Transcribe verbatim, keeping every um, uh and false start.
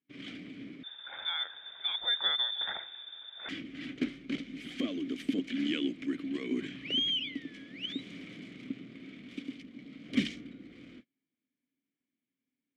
Follow the fucking yellow brick road.